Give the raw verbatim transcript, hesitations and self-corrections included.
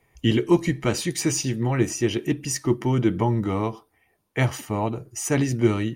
Il occupa successivement les sièges épiscopaux de Bangor, Hereford, Salisbury